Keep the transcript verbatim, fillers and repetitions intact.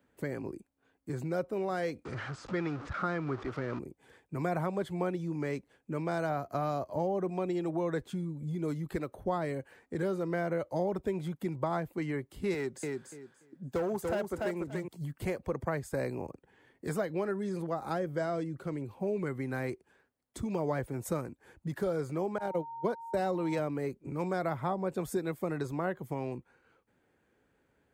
family. It's nothing like spending time with your family. No matter how much money you make, no matter uh, all the money in the world that you, you know, you can acquire, it doesn't matter. All the things you can buy for your kids, it's, it's, those, those type of type things, of things you, you can't put a price tag on. It's like one of the reasons why I value coming home every night to my wife and son, because no matter what salary I make, no matter how much I'm sitting in front of this microphone,